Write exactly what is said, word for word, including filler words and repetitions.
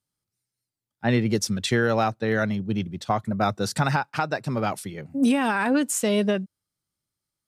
I need to get some material out there. I need, we need to be talking about this. Kind of how, how'd that come about for you? Yeah, I would say that